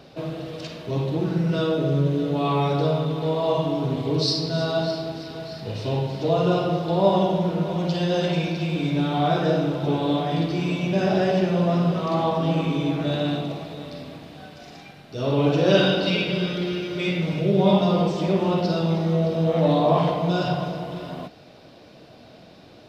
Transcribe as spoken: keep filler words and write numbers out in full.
وكلا وعد الله الحسنى وفضل الله المجاهدين على القاعدين أجرا عظيما درجات منه ومغفرة ورحمة